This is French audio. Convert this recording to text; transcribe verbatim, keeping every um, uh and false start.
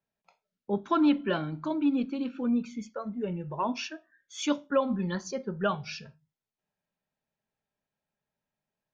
Au premier plan, un combiné téléphonique suspendu à une branche surplombe une assiette blanche.